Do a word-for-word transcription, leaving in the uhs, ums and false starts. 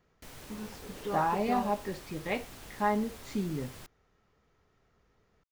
Daher hat es direkt keine Ziele.